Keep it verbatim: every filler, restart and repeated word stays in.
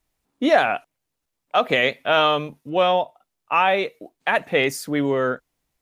Yeah. Okay. Um, well, I at Pace we were